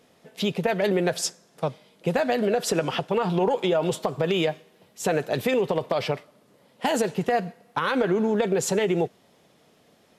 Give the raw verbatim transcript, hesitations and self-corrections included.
في كتاب علم النفس. فضل. كتاب علم النفس لما حطيناه لرؤية مستقبلية سنة ألفين وثلاثة عشر، هذا الكتاب عملوا له لجنة السنة دي